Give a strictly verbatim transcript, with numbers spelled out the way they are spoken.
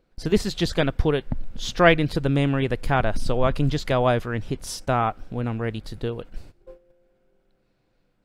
So this is just going to put it straight into the memory of the cutter, so I can just go over and hit start when I'm ready to do it.